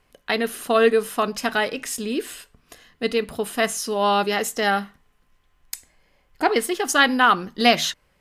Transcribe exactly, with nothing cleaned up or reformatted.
eine Folge von Terra X lief mit dem Professor, wie heißt der? Ich komme jetzt nicht auf seinen Namen. Lesch.